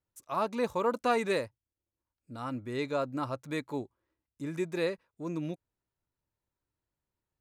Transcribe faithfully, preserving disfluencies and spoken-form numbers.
ಆಗ್ಲೇ ಹೊರಡ್ತಾ ಇದೆ. ನಾನ್ ಬೇಗ ಅದ್ನ ಹತ್ಬೇಕು, ಇಲ್ದಿದ್ರೆ ಒಂದ್ ಮುಖ್ಯ